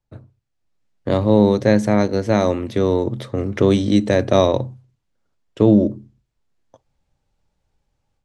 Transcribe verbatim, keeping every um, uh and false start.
然后在萨拉戈萨，我们就从周一待到周五。